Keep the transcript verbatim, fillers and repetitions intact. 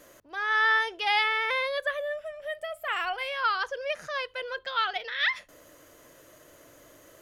มาแกจะให้ฉันเป็นเพื่อนเจ้าสาวเลยเหรอฉันไม่เคยเป็นมาก่อนเลยนะ